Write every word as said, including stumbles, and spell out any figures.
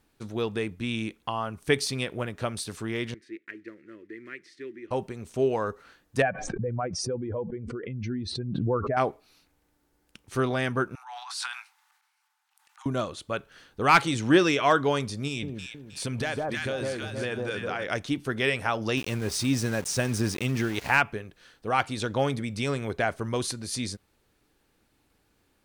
will they be on fixing it when it comes to free agency? I don't know. They might still be hoping for depth. They might still be hoping for injuries to work out for Lambert and Rolison. Who knows? But the Rockies really are going to need some depth because the, the, I, I keep forgetting how late in the season that Senza's injury happened. The Rockies are going to be dealing with that for most of the season.